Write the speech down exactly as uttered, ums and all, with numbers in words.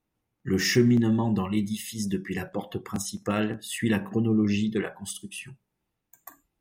Le cheminement dans l'édifice depuis la porte principale suit la chronologie de la construction.